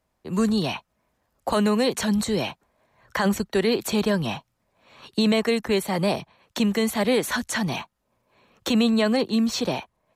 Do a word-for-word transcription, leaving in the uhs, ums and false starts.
문의에, 권홍을 전주에, 강숙도를 재령에, 이맥을 괴산에, 김근사를 서천에, 김인영을 임실에,